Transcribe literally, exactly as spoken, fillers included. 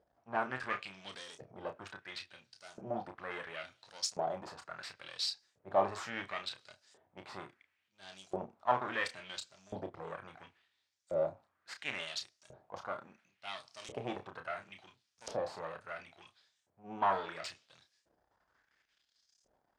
nämä networking-modelit, millä pystyttiin sitten tätä multiplayeria korostamaan entisestään näissä peleissä, mikä oli se syy kanssa, että miksi nämä niin kuin, alkoi yleistää myös tämä multiplayer niin kuin, äh, skenejä sitten, koska tämä oli kehitetty tätä niin kuin, prosessia ja tätä niin kuin, mallia sitten.